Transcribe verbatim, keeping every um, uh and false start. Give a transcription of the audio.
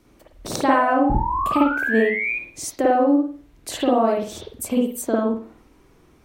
Llaw, cegddu, stow, troell, teitl.